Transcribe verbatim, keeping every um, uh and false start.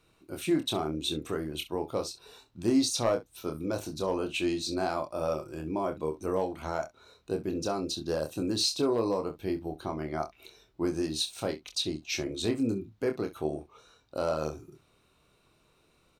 a few times in previous broadcasts, these type of methodologies now, uh, in my book, they're old hat. They've been done to death, and there's still a lot of people coming up with these fake teachings. Even the biblical uh,